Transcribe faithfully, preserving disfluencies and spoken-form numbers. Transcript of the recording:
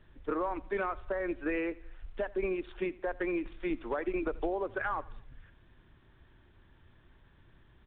Ron Pienaar stands there, tapping his feet, tapping his feet, waiting the ball is out.